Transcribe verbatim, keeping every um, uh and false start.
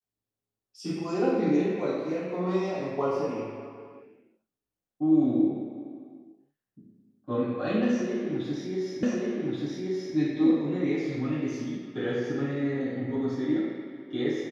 Si pudieras vivir en cualquier comedia, ¿en cuál sería? Uh, com- hay una serie que no sé si es, una serie que no sé si es del todo comedia, se supone que sí, pero a veces se pone un poco serio, que es